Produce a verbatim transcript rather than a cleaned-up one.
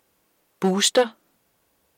booster